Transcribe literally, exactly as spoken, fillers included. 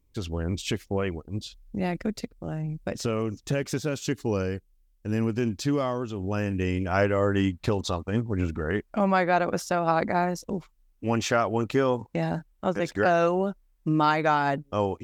Texas wins, Chick-fil-A wins. Yeah, go Chick-fil-A. But so Texas has Chick-fil-A, and then within two hours of landing, I'd already killed something, which is great. Oh my God, it was so hot, guys. Oof. One shot, one kill. Yeah. I was That's like, great. oh my God. Oh,